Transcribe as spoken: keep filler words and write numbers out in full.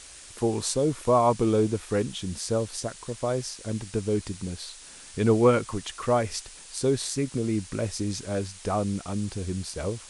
fall so far below the French in self-sacrifice and devotedness, in a work which Christ so signally blesses as done unto himself?